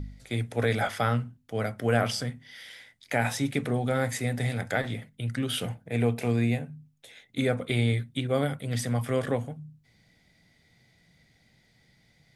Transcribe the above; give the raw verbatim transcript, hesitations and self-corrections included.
que por el afán, por apurarse, casi que provocan accidentes en la calle. Incluso el otro día iba, eh, iba en el semáforo rojo